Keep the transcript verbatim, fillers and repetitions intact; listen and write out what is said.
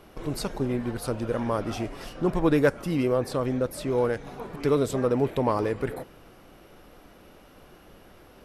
Un sacco di personaggi drammatici, non proprio dei cattivi, ma insomma fin d'azione, tutte cose sono andate molto male. Per